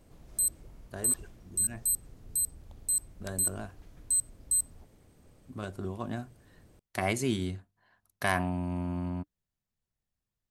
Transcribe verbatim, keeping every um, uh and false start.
Đấy này. Đây tớ là bây giờ tôi đố cậu nhá. Cái gì càng